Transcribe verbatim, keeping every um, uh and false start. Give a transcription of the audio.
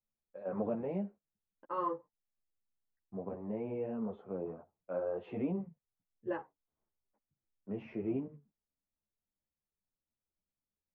آه، مغنية. اه. مغنية مصرية، آه شيرين. لا. مش شيرين.